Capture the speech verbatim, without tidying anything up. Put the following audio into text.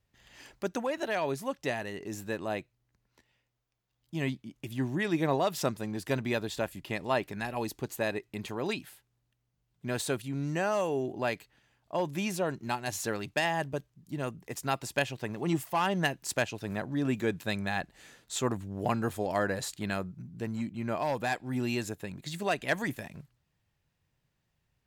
But the way that I always looked at it is that, like, you know, if you're really going to love something, there's going to be other stuff you can't like, and that always puts that into relief. You know, so if you know, like, oh, these are not necessarily bad, but, you know, it's not the special thing. That when you find that special thing, that really good thing, that sort of wonderful artist, you know, then you, you know, oh, that really is a thing. Because if you like everything,